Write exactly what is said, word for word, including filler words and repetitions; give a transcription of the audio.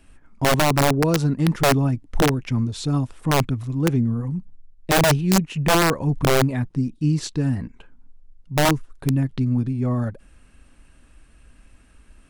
although there was an entry-like porch on the south front of the living room and a huge door opening at the east end, both connecting with the yard.